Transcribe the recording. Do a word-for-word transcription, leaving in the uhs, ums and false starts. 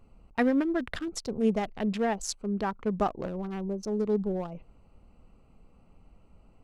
I remembered constantly that address from Doctor Butler when I was a little boy.